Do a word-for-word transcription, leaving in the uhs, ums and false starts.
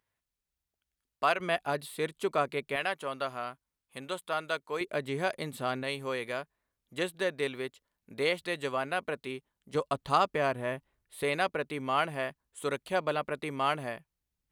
ਪਰ ਮੈਂ ਅੱਜ ਸਿਰ ਝੁਕਾ ਕੇ ਕਹਿਣਾ ਚਾਹੁੰਦਾ ਹਾਂ, ਹਿੰਦੁਸਤਾਨ ਦਾ ਕੋਈ ਅਜਿਹਾ ਇਨਸਾਨ ਨਹੀਂ ਹੋਏਗਾ, ਜਿਸ ਦੇ ਦਿਲ ਵਿੱਚ ਦੇਸ਼ ਦੇ ਜਵਾਨਾਂ ਪ੍ਰਤੀ ਜੋ ਅਥਾਹ ਪਿਆਰ ਹੈ, ਸੈਨਾ ਪ੍ਰਤੀ ਮਾਣ ਹੈ, ਸੁਰੱਖਿਆ ਬਲਾਂ ਪ੍ਰਤੀ ਮਾਣ ਹੈ।